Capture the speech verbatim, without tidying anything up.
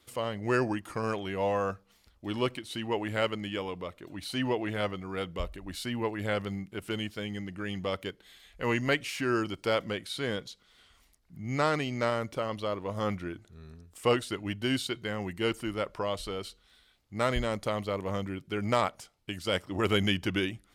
Where we currently are, we look at see what we have in the yellow bucket, we see what we have in the red bucket, we see what we have in, if anything, in the green bucket, and we make sure that that makes sense. ninety-nine times out of one hundred, mm. folks that we do sit down, we go through that process, ninety-nine times out of one hundred, they're not exactly where they need to be.